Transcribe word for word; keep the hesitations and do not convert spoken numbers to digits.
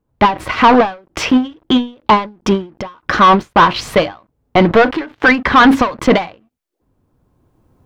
That's hello, T E N D dot com slash sale. And book your free consult today.